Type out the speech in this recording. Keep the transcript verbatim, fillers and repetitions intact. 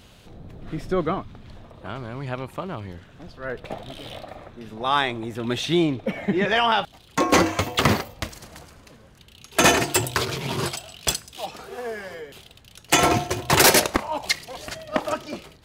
He's still going. Nah, man, we having fun out here. That's right. He's lying. He's a machine. Yeah, they don't have. Oh, hey. Oh, lucky.